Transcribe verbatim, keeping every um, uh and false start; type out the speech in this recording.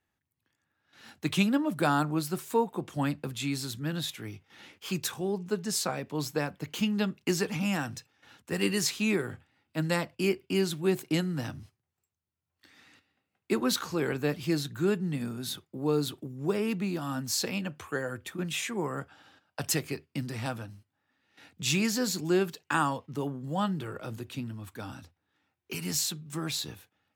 The kingdom of God was the focal point of Jesus' ministry. He told the disciples that the kingdom is at hand, that it is here, and that it is within them. It was clear that his good news was way beyond saying a prayer to ensure a ticket into heaven. Jesus lived out the wonder of the kingdom of God. It is subversive.